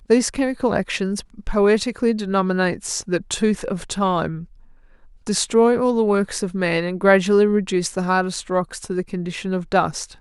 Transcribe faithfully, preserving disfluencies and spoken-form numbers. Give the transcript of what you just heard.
These chemical actions poetically denominates the tooth of time. Destroy all the works of man and gradually reduce the hardest rocks to the condition of dust.